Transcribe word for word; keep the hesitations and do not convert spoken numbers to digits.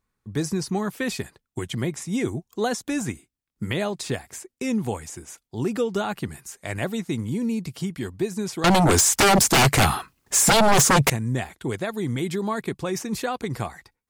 Business more efficient, which makes you less busy. Mail checks, invoices, legal documents, and everything you need to keep your business running with Stamps dot com. Seamlessly connect with every major marketplace and shopping cart.